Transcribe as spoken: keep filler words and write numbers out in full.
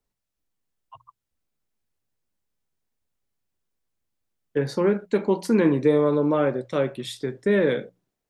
え、それってこう常に電話の前で待機してて、